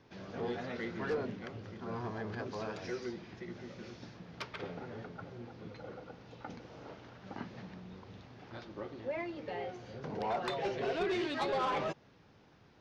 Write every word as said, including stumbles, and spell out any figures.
Well, we're gonna, I don't know how many we have left. Everybody take a picture. Hasn't broken yet. Where are you guys? A lot. I don't even know.